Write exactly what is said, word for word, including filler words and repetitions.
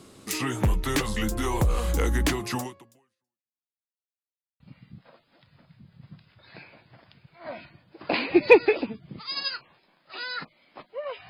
Но ты разглядела, я хотел чего-то больше.